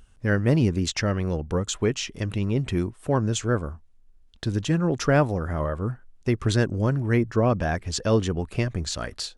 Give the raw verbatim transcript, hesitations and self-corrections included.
There are many of these charming little brooks which, emptying into, form this river. To the general traveler, however, they present one great drawback as eligible camping sites.